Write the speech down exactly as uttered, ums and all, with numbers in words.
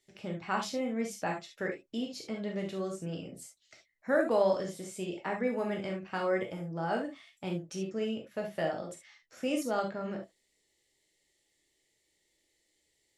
compassion and respect for each individual's needs. Her goal is to see every woman empowered in love and deeply fulfilled. Please welcome